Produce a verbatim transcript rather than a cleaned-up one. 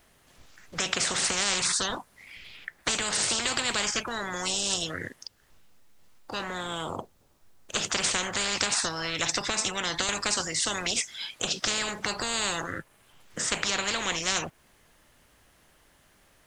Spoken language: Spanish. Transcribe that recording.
de que suceda eso, pero sí lo que me parece como muy como estresante del caso de Last of Us y bueno, de todos los casos de zombies, es que un poco se pierde la humanidad.